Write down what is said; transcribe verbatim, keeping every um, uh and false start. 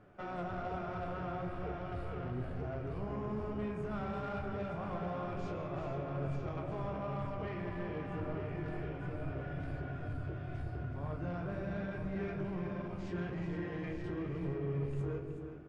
مادرت یه دون شهید تو روز